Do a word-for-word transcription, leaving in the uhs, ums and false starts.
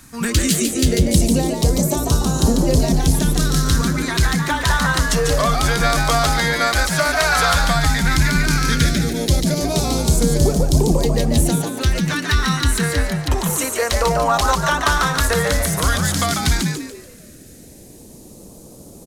Make it easy, let me sing like there is a man. Cook them like a summer. We are like a lunch. Up to the party in the sun. Boy, them sound like a dance. See them don't have no command sense.